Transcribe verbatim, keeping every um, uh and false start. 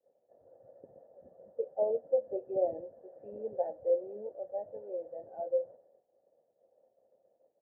They also began to feel that they knew a better way than others.